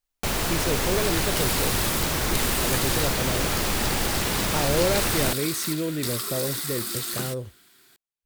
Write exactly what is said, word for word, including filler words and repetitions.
Dice, póngale mucha atención a lo que dice la palabra. Ahora que habéis sido libertados del pecado